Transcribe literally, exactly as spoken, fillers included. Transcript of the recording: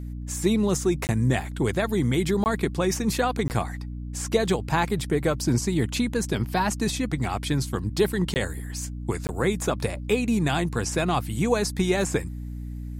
Seamlessly connect with every major marketplace and shopping cart. Schedule package pickups and see your cheapest and fastest shipping options from different carriers, with rates up to eighty-nine percent off U S P S and